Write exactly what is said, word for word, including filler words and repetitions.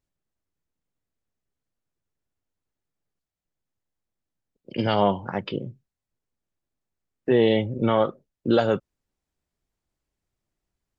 No, aquí. Sí, no, las